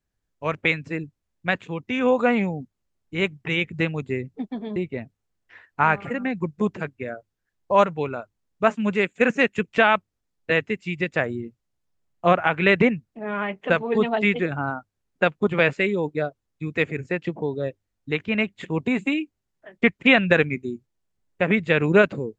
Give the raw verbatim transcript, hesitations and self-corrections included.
और पेंसिल, मैं छोटी हो गई हूँ, एक ब्रेक दे मुझे। ठीक है। आखिर हाँ। में गुड्डू थक गया और बोला, बस मुझे फिर से चुपचाप रहती चीजें चाहिए। और अगले दिन हाँ, सब सब कुछ बोलने वाले चीज, थे। हाँ, सब कुछ वैसे ही हो गया। जूते फिर से चुप हो गए। लेकिन एक छोटी सी चिट्ठी अंदर मिली, कभी जरूरत हो